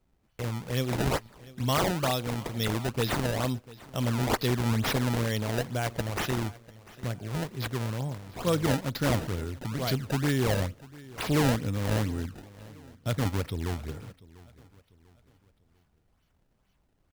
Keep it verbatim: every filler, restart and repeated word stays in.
And, and it was just mind-boggling to me because, you know, I'm I'm a new student in seminary, and I look back and I see, like, what is going on? Well, again, a translator. To be, right. to, to be uh, fluent in a language, I think you have to live there.